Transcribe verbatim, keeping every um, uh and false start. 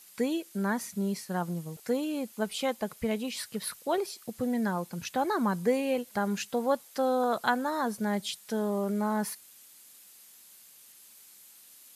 ты нас с ней сравнивал. Ты вообще так периодически вскользь упоминал, там, что она модель, там, что вот э, она, значит, э, на